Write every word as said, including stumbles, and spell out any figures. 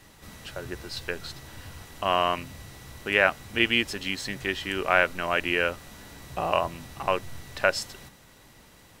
try to get this fixed. Um, but yeah, maybe it's a G-Sync issue. I have no idea. Um, I'll test